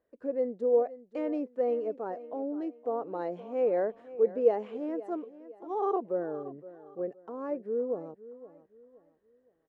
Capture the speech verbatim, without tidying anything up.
could endure anything if I only thought my hair would be a handsome auburn when I grew up.